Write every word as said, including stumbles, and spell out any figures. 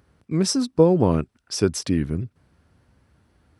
Missus Beaumont, said Stephen.